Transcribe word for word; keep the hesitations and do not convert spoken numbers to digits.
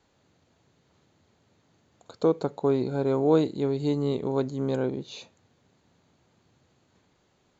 кто такой горевой евгений владимирович